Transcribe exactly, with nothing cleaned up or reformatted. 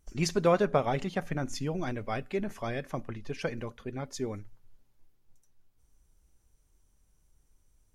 Dies bedeutet bei reichlicher Finanzierung eine weitgehende Freiheit von politischer Indoktrination.